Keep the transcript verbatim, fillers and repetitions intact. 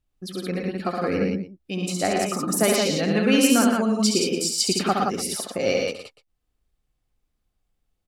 as we're going to be covering in today's conversation. And the reason I wanted to cover this topic